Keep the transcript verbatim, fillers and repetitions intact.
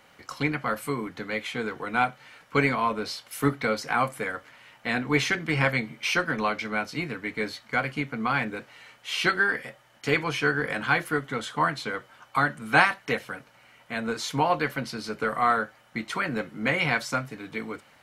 clean up our food to make sure that we're not putting all this fructose out there. And we shouldn't be having sugar in large amounts either, because you've got to keep in mind that sugar, table sugar, and high fructose corn syrup aren't that different. And the small differences that there are between them may have something to do with